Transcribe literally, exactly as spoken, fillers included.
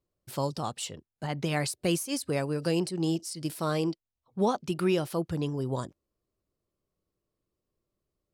default option. But there are spaces where we're going to need to define what degree of opening we want.